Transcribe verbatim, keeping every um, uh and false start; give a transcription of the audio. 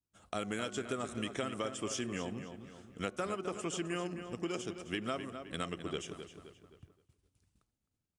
על מנת שתן לך מכאן ועד שלושים יום, ונתן לה בתוך שלושים יום מקודשת, ואם לאו אינה מקודשת.